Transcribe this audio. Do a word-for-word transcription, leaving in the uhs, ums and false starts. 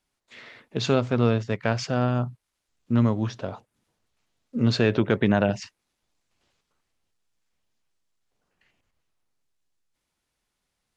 Eso de hacerlo desde casa no me gusta. No sé, ¿tú qué opinarás?